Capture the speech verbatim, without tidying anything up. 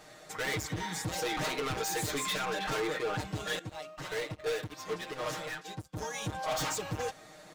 Great. So you're taking up a six-week challenge. How are you feeling? Great. Great. Good. What do you think about the camp? Awesome.